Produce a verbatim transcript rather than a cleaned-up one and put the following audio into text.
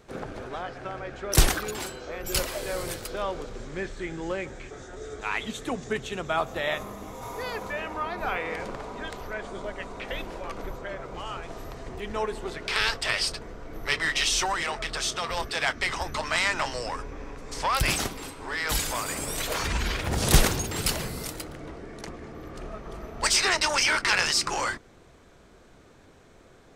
The last time I trusted you, I ended up sharing a cell with the missing link. Ah, you still bitching about that? Yeah, damn right I am. Your stress was like a cakewalk compared to mine. Didn't know this was a contest. Maybe you're just sore you don't get to snuggle up to that big hunk of man no more. Funny. Real funny. What you gonna do with your cut of the score?